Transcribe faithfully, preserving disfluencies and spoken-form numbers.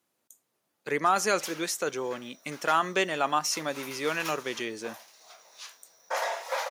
Rimase altre due stagioni, entrambe nella massima divisione norvegese.